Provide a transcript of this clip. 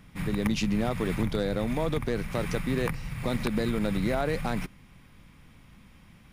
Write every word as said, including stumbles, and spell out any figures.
degli amici di Napoli, appunto, era un modo per far capire quanto è bello navigare anche